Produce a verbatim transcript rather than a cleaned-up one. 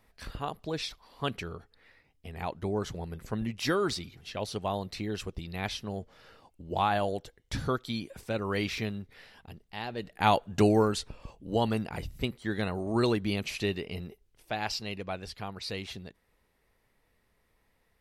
accomplished hunter and outdoorswoman from New Jersey. She also volunteers with the National Wild Turkey Federation, an avid outdoors woman. I think you're going to really be interested and fascinated by this conversation that